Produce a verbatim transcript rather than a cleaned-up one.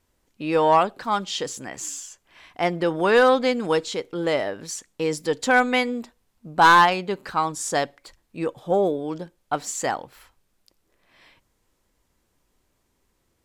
Your consciousness and the world in which it lives is determined by the concept you hold of self.